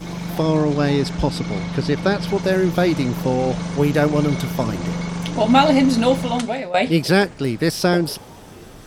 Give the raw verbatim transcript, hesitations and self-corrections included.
far away as possible, because if that's what they're invading for, we don't want them to find it. Well, Malahim's an awful long way away. Exactly. This sounds